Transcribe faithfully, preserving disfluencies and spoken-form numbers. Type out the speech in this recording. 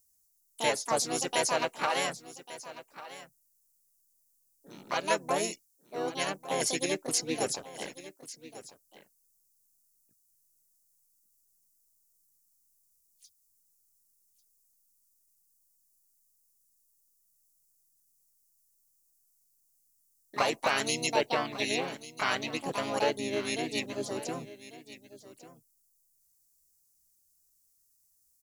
फसलों से पैसा अलग खा रहे हैं। मतलब भाई लोग ना पैसे के लिए कुछ भी कर सकते हैं, कुछ भी कर सकते हैं। भाई पानी नहीं बचा उनके लिए, पानी भी खत्म हो रहा है धीरे धीरे। ये भी तो सोचो।